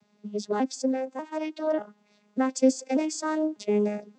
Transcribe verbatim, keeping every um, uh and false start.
His wife Samantha had a daughter, Mattis and a son, Turner.